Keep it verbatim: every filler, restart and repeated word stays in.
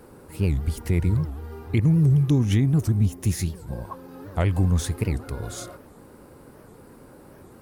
y el misterio en un mundo lleno de misticismo, algunos secretos